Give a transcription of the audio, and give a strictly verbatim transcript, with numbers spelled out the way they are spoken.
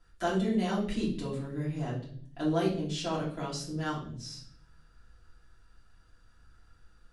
Thunder now peaked over her head, and lightning shot across the mountains.